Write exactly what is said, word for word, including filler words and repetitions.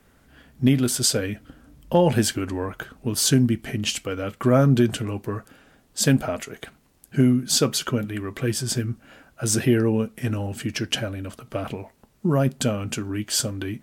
Needless to say, all his good work will soon be pinched by that grand interloper, Saint Patrick, who subsequently replaces him as the hero in all future telling of the battle, right down to Reek Sunday